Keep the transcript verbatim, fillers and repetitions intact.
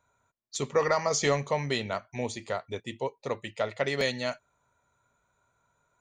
Su programación combina música de tipo tropical caribeña,